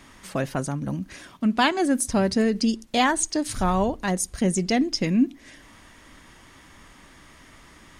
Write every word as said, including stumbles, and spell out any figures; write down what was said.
Vollversammlung. Und bei mir sitzt heute die erste Frau als Präsidentin.